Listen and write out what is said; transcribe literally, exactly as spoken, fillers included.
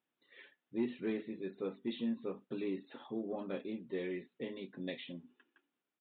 This raises the suspicions of police, who wonder if there is any connection.